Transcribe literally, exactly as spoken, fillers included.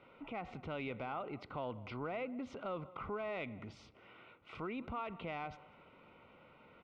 podcast to tell you about. It's called Dregs of Craigs. Free podcast.